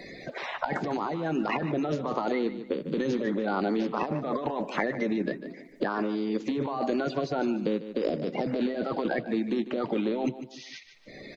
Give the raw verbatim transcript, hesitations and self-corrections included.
اكل معين بحب ان اثبت عليه ب- بنسبه كبيره، انا مش بحب اجرب حاجات جديده. يعني في بعض الناس مثلا بت- بتحب اللي هي تاكل اكل جديد كده كل يوم،